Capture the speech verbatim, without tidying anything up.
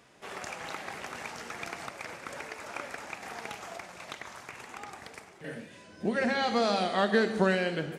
We're going to have uh, our good friend